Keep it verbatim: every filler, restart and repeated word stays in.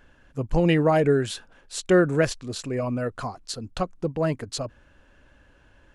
The Pony Riders stirred restlessly on their cots and tucked the blankets up.